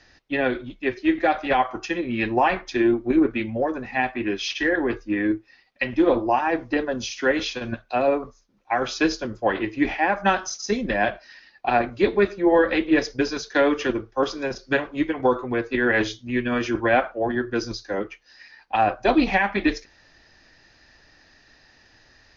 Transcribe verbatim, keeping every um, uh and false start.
you know, if you've got the opportunity you'd like to, we would be more than happy to share with you and do a live demonstration of our system for you. If you have not seen that, uh, get with your A B S business coach or the person that's been you've been working with here, as you know, as your rep or your business coach. Uh, they'll be happy to